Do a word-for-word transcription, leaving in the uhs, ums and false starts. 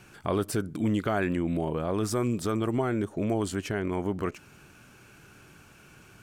Але це унікальні умови. Але за, за нормальних умов звичайного виборчого